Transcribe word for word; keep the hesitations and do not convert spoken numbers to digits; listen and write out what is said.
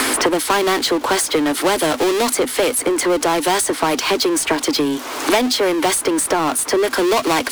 to the financial question of whether or not it fits into a diversified hedging strategy. Venture investing starts to look a lot like